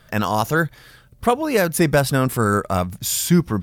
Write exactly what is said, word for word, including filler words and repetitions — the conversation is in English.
an author. Probably, I would say, best known for a super